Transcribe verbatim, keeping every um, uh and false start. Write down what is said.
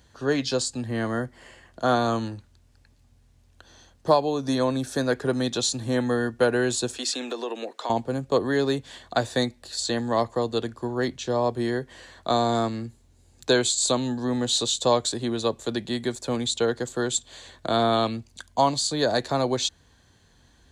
Great Justin Hammer. Um, probably the only thing that could have made Justin Hammer better is if he seemed a little more competent. But really, I think Sam Rockwell did a great job here. Um, there's some rumors, slash talks that he was up for the gig of Tony Stark at first. Um, honestly, I kind of wish